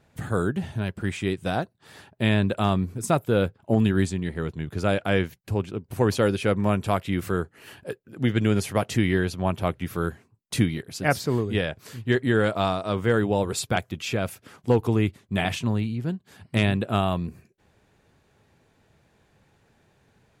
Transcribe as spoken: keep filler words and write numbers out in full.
heard, and I appreciate that. And um, it's not the only reason you're here with me, because I, I've told you before we started the show, I want to talk to you for, we've been doing this for about two years. I want to talk to you for two years. It's, Absolutely. Yeah. You're, you're a, a very well-respected chef locally, nationally even. And, um,